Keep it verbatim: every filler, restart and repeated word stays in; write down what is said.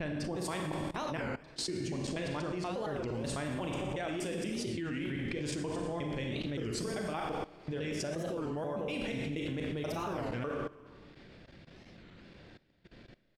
ten, twenty, out now. twenty, twenty, yeah, you said, here you get this book for more, pay, make it super back. They said, more, pay, make, make, make, top,